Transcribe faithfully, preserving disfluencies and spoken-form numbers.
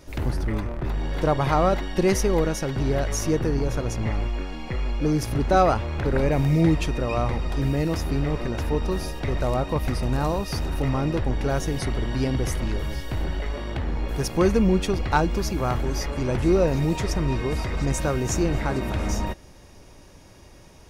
que construí. Trabajaba trece horas al día, siete días a la semana. Lo disfrutaba, pero era mucho trabajo y menos fino que las fotos de tabaco aficionados fumando con clase y súper bien vestidos. Después de muchos altos y bajos y la ayuda de muchos amigos, me establecí en Halifax.